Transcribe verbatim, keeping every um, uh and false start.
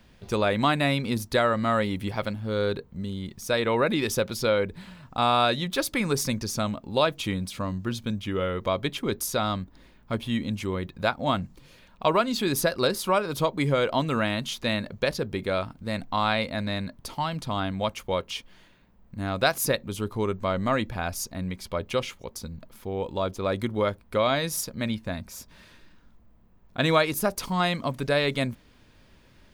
delay. My name is Darragh Murray, if you haven't heard me say it already this episode. Uh, you've just been listening to some live tunes from Brisbane duo Barbiturates. Um, hope you enjoyed that one. I'll run you through the set list. Right at the top we heard On the Ranch, then Better Bigger, then I, and then Time Time Watch Watch. Now that set was recorded by Murray Pass and mixed by Josh Watson for Live Delay. Good work, guys. Many thanks. Anyway, it's that time of the day again.